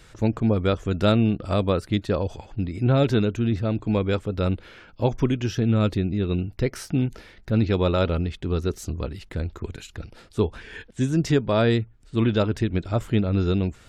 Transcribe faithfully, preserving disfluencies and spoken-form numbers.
von Kummer-Bergwedern, aber es geht ja auch, auch um die Inhalte. Natürlich haben Kummer-Bergwedern auch politische Inhalte in ihren Texten, kann ich aber leider nicht übersetzen, weil ich kein Kurdisch kann. So, Sie sind hier bei Solidarität mit Afrin, eine Sendung